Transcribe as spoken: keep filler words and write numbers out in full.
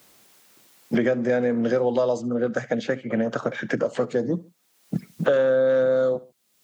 بجد يعني من غير والله العظيم من غير ضحك، أنا شاكك إن هي تاخد حتة أفريقيا دي. آآ